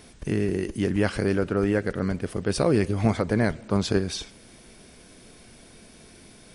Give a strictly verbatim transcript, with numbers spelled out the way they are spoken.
eh, y el viaje del otro día que realmente fue pesado y el que vamos a tener. Entonces,